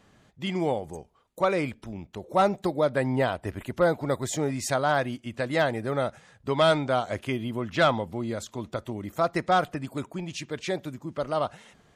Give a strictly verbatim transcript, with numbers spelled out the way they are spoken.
Di nuovo, qual è il punto? Quanto guadagnate? Perché poi è anche una questione di salari italiani ed è una domanda che rivolgiamo a voi ascoltatori. Fate parte di quel quindici per cento di cui parlava